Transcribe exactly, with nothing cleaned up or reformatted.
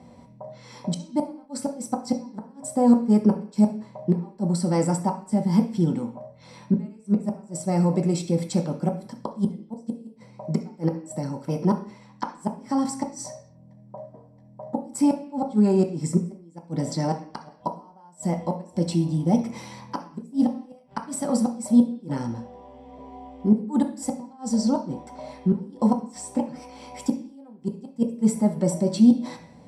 Joy byla naposledy spatřena dvanáctého května večer na autobusové zastávce v Hatfieldu. Mary zmizela ze svého bydliště v Chapelcroft o týden později, devatenáctého května, a zanechala vzkaz. Policie považuje jejich zmizení za podezřelé, ale obává se o bezpečí dívek a vyzývá je, aby se ozvali svým rodinám. Nebudou se na vás zlobit, mají o vás strach, chtějí jenom vědět, jestli jste v bezpečí